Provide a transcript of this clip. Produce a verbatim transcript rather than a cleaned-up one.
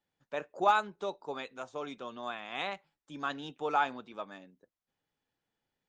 per quanto, come da solito Noè, ti manipola emotivamente.